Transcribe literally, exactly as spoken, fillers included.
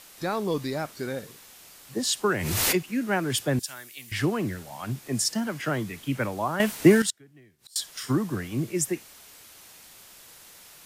Download the app today. This spring, if you'd rather spend time enjoying your lawn instead of trying to keep it alive, there's good news. TruGreen is the